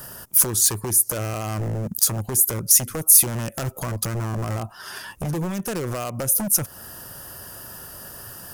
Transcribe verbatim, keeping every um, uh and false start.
fosse questa, insomma, questa situazione alquanto anomala. Il documentario va abbastanza